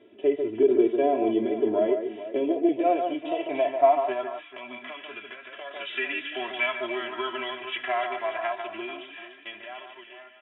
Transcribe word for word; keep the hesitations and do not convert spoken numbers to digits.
taste as good as they sound when you make them right. And what we've done is we've taken that concept and we've come to the best parts of cities. For example, we're in River North in Chicago by the House of Blues. In Dallas, we're